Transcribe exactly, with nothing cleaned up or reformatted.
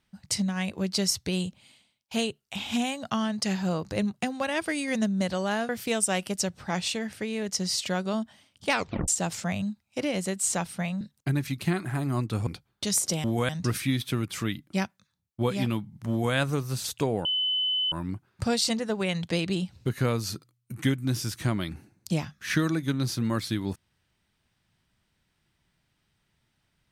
tonight would just be, hey, hang on to hope. And and whatever you're in the middle of or feels like it's a pressure for you, it's a struggle. Yeah, suffering. It is. It's suffering. And if you can't hang on to hope, just stand. We- refuse to retreat. Yep. What yep. you know, weather the storm. Push into the wind, baby. Because goodness is coming. Yeah. Surely goodness and mercy will